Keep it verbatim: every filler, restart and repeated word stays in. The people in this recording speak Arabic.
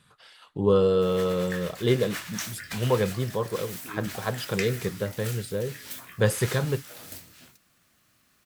و ليه لأن هم جامدين برضه قوي، محد- محدش كان ينكر ده، فاهم ازاي؟ بس كم